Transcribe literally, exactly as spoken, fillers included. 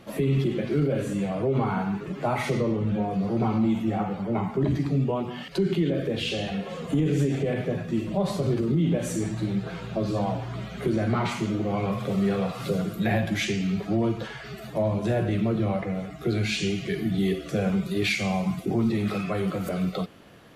A fényképet övezi a román társadalomban, a román médiában, a román politikumban, tökéletesen érzékeltették azt, amiről mi beszéltünk, az a közel másfél óra alatt, ami alatt lehetőségünk volt, az erdélyi magyar közösség ügyét és a gondjainkat, bajunkat bemutatni.